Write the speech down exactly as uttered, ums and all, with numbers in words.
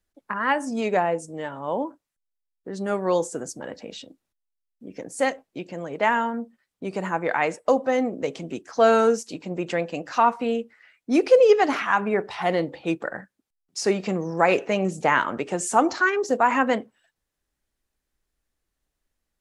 As you guys know, there's no rules to this meditation. You can sit, you can lay down, you can have your eyes open, they can be closed, you can be drinking coffee, you can even have your pen and paper so you can write things down, because sometimes if I haven't